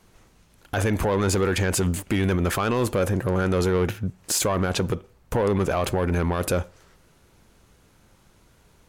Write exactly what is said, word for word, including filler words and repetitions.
I think Portland has a better chance of beating them in the finals, but I think Orlando's a really strong matchup with Portland without Morgan and Marta.